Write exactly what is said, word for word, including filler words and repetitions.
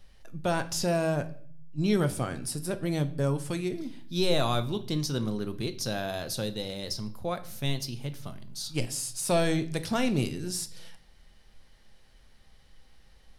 But uh, Neurophones, does that ring a bell for you? Yeah, I've looked into them a little bit. Uh, so they're some quite fancy headphones. Yes. So the claim is